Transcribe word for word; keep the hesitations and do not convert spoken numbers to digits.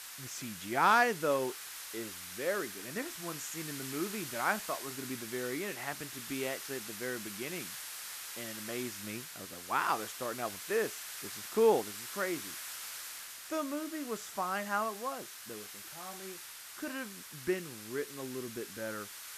The C G I, though, is very good. And there's one scene in the movie that I thought was going to be the very end. It happened to be actually at the very beginning. And it amazed me. I was like, wow, they're starting out with this. This is cool. This is crazy. The movie was fine how it was. There was some comedy. Could have been written a little bit better.